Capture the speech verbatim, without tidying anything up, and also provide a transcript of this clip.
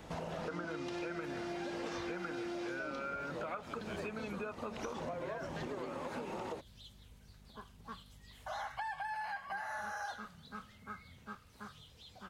امينيم امينيم امينيم انت عارف قصه امينيم دي اصلا؟